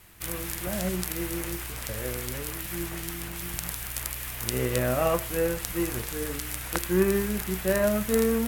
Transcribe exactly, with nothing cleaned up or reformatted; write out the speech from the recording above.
was riding to fair lady. Yeah, I'll just be the truth, the truth you tell to.